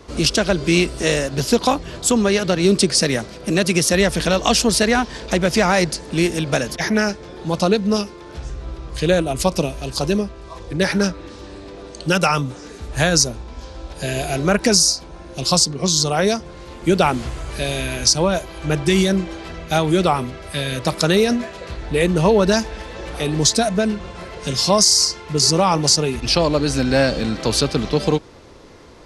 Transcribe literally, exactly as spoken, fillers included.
يشتغل بثقة ثم يقدر ينتج سريعا. الناتج السريع في خلال أشهر سريعة هيبقى فيه عائد للبلد. احنا مطالبنا خلال الفترة القادمة ان احنا ندعم هذا المركز الخاص بالبحوث الزراعية، يدعم سواء ماديا او يدعم تقنيا، لان هو ده المستقبل الخاص بالزراعة المصرية. ان شاء الله بإذن الله التوصيات اللي تخرج